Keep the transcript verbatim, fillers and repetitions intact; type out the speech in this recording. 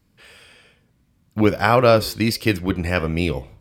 Without us, these kids wouldn't have a meal.